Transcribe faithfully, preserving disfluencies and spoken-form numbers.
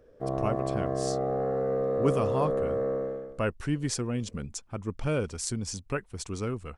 It's a private house. Whither Harker, by previous arrangement, had repaired as soon as his breakfast was over.